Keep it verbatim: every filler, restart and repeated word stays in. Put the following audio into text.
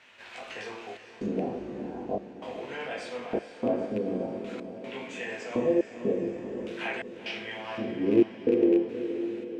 계속 보고 오늘 말씀을 공동체에서 가장 중요한